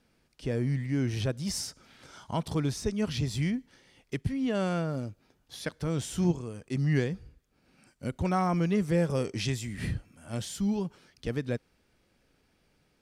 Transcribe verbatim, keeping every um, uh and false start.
qui a eu lieu jadis entre le Seigneur Jésus et puis un certain sourd et muet qu'on a amené vers Jésus. Un sourd qui avait de la